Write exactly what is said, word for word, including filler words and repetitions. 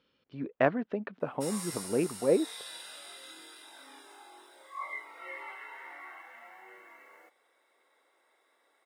Do you ever think of the home you have laid waste?